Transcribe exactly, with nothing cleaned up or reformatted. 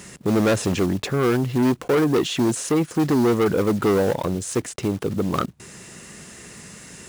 When the messenger returned, he reported that she was safely delivered of a girl on the sixteenth of the month.